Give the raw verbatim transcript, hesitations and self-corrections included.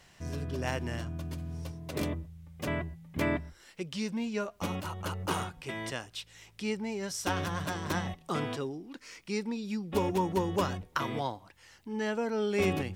Glad now. Give me your arctic touch. Give me a sight untold. Give me you, whoa, whoa, whoa, what I want. Never to leave me